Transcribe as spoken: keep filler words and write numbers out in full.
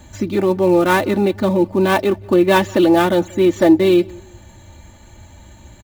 sigiro bongora irne kan hunkuna irko ga selngaran se sande